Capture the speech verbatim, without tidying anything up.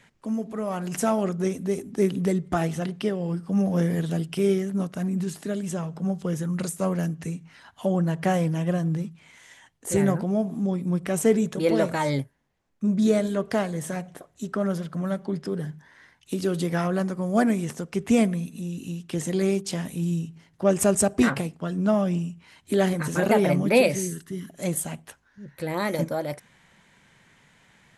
como probar el sabor de, de- de- del país al que voy, como de verdad el que es, no tan industrializado como puede ser un restaurante o una cadena grande, sino Claro, como muy, muy caserito, bien pues. local. Bien local, exacto, y conocer como la cultura. Y yo llegaba hablando como, bueno, ¿y esto qué tiene? ¿Y, y qué se le echa? ¿Y cuál salsa pica Ah, y cuál no? Y, y la gente se aparte reía mucho y se aprendés. divertía. Exacto. Claro, toda la